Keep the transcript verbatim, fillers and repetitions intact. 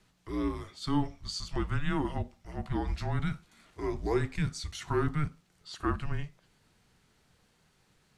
Uh, so, this is my video. I hope, I hope y'all enjoyed it. Uh, like it, subscribe it, subscribe to me.